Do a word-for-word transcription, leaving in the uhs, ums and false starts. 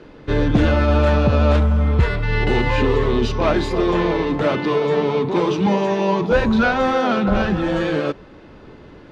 Όποιος πάει στον κάτω κόσμο δεν ξαναγίνει.